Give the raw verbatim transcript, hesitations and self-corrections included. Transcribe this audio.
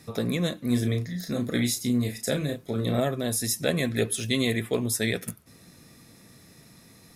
Танина незамедлительно провести неофициальное пленарное заседание для обсуждения реформы Совета.